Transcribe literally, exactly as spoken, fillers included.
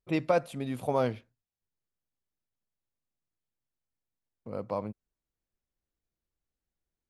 tes pâtes, tu mets du fromage. Ouais, parmi-